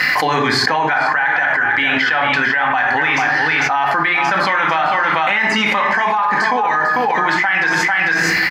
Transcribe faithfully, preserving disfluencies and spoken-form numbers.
fellow whose skull got cracked after being shoved to the ground by police uh, for being some sort of uh, sort of uh, Antifa provocateur who was trying to trying to